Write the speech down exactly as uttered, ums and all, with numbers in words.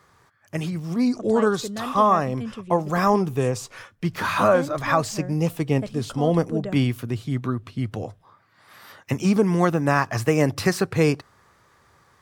And he reorders time around this because of how significant this moment will be for the Hebrew people. And even more than that, as they anticipate